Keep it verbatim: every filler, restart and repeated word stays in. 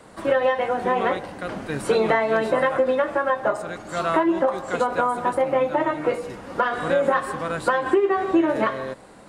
広屋でございます。信頼をいただく皆様としっかりと仕事をさせていただく増田増田広屋。